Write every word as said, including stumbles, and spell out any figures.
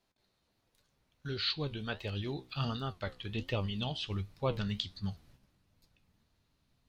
Le choix de matériaux a un impact déterminant sur le poids d'un équipement.